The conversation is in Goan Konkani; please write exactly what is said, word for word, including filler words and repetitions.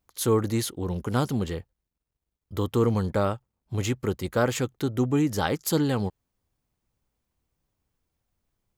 चड दीस उरूंक नात म्हजे. दोतोर म्हणटा म्हजी प्रतिकारशक्त दुबळी जायत चल्ल्या म्हूण.